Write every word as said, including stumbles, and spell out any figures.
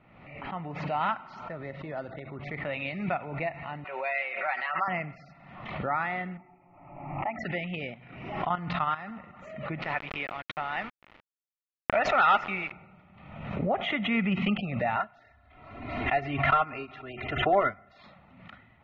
humble start. There'll be a few other people trickling in, but we'll get underway right now. My name's Ryan. Thanks for being here on time. It's good to have you here on time. I just want to ask you, what should you be thinking about as you come each week to forums?